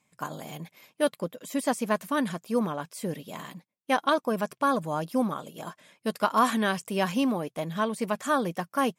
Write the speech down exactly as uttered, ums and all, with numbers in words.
paikalleen. Jotkut sysäsivät vanhat jumalat syrjään ja alkoivat palvoa jumalia, jotka ahnaasti ja himoiten halusivat hallita kaikkea